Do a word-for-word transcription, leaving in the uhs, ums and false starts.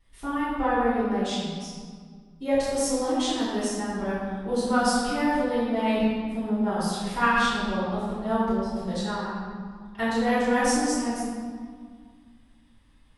five by regulations. Yet the selection of this number was most carefully made from the most fashionable of the nobles of the time, and their dresses had